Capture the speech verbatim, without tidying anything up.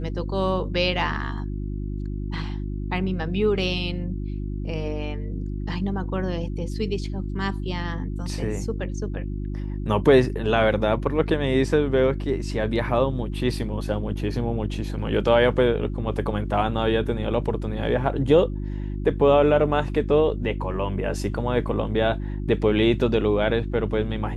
me tocó ver a, a Armin van Buuren, eh, ay, no me acuerdo de este Swedish House Mafia, entonces súper, sí. súper. No, pues la verdad, por lo que me dices, veo que sí has viajado muchísimo, o sea, muchísimo, muchísimo. Yo todavía, pues, como te comentaba, no había tenido la oportunidad de viajar. Yo te puedo hablar más que todo de Colombia, así como de Colombia, de pueblitos, de lugares, pero pues me imagino